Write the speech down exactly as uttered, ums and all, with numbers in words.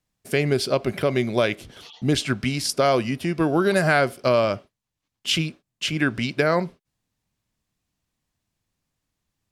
famous up and coming like Mister Beast style YouTuber. We're gonna have uh cheat cheater beatdown.